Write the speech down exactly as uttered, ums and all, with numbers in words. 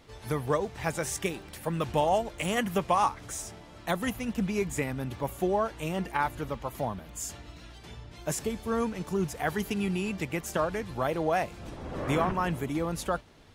The rope has escaped from the ball and the box. Everything can be examined before and after the performance. Escape Room includes everything you need to get started right away. The online video instructor